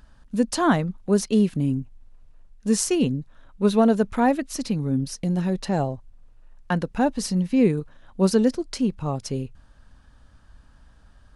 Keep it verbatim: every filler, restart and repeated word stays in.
The time was evening. The scene was one of the private sitting rooms in the hotel, and the purpose in view was a little tea party.